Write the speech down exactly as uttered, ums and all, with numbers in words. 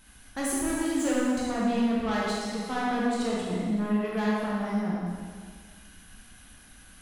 I suppose it is owing to my being obliged to defy mother's judgment in order to gratify my own.